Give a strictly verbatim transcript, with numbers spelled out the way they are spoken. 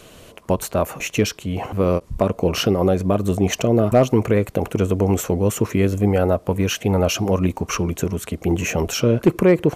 podstaw ścieżki w Parku Olszyna. Ona jest bardzo zniszczona. Ważnym projektem, który zdobył mnóstwo głosów, jest wymiana powierzchni na naszym Orliku przy ulicy Rudzkiej pięćdziesiąt trzy. Tych projektów